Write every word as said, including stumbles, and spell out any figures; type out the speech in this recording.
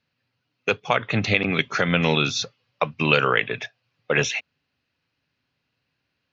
The pod containing the criminal is obliterated, but his